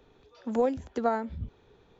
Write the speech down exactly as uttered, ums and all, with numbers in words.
вольт два